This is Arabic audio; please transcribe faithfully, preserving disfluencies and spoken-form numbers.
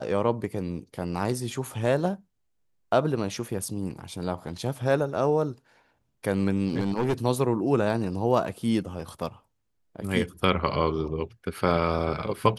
يا رب كان كان عايز يشوف هالة قبل ما يشوف ياسمين، عشان لو كان شاف هالة الأول كان من من وجهة نظره الأولى يعني إن هو أكيد هيختارها. أكيد. هيختارها اه بالظبط. ف...